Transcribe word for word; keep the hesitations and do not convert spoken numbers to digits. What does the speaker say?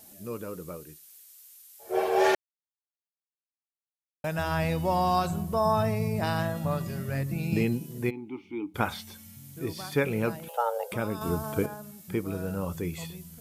No doubt about it. When I was a boy, I was ready. The, the industrial past has certainly helped the character of pe people of the North East.